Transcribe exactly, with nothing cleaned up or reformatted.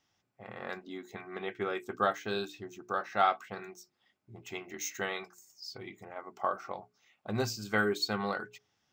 And you can manipulate the brushes. Here's your brush options. You can change your strength so you can have a partial. And this is very similar to